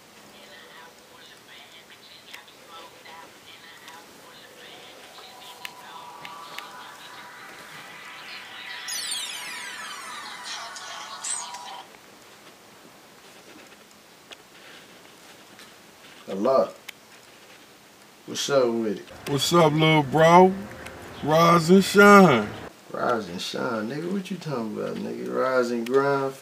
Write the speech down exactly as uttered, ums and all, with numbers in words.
Allah, what's up with it? What's up, little bro? Rise and shine. Rise and shine, nigga. What you talking about, nigga? Rise and grind.